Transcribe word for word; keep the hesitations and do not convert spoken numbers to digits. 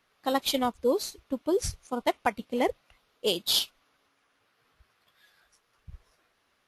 collection of those tuples for that particular age.